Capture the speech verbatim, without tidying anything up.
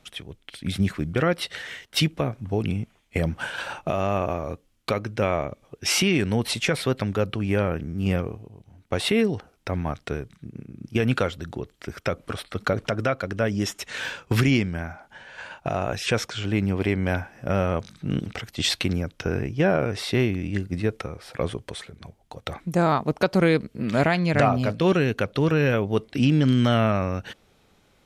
можете вот из них выбирать, типа Boney эм. Когда сею, но вот сейчас в этом году я не посеял томаты, я не каждый год, их так просто как тогда, когда есть время. Сейчас, к сожалению, время практически нет. Я сею их где-то сразу после Нового года. Да, вот которые ранее-ранее. Да, которые, которые вот именно